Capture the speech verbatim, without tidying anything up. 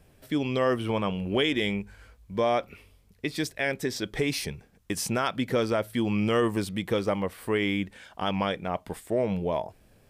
I feel nerves when I'm waiting, but it's just anticipation. It's not because I feel nervous because I'm afraid I might not perform well.